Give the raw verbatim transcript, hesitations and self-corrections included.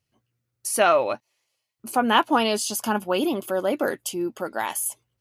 So from that point, it was just kind of waiting for labor to progress.